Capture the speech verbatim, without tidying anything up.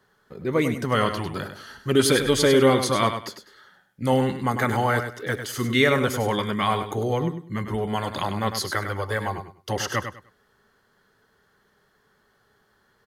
Det var inte vad jag trodde. Men du, då säger du alltså att någon, man kan ha ett, ett fungerande förhållande med alkohol, men provar man något annat så kan det vara det man torskar.